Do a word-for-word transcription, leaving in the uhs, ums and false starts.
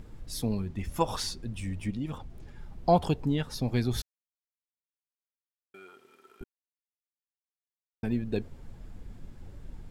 sont des forces du, du livre, entretenir son réseau social. Un livre